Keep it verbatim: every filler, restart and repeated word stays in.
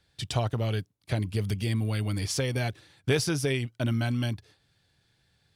to talk about it, kind of give the game away when they say that. This is a an amendment